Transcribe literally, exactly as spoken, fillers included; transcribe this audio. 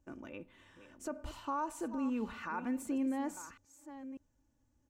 So possibly you haven't seen this.